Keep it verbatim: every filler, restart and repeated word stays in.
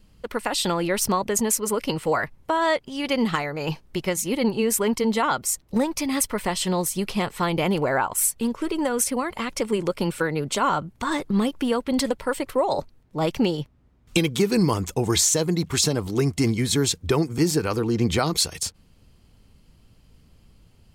The professional your small business was looking for. But you didn't hire me because you didn't use LinkedIn Jobs. LinkedIn has professionals you can't find anywhere else, including those who aren't actively looking for a new job, but might be open to the perfect role, like me. In a given month, over seventy percent of LinkedIn users don't visit other leading job sites.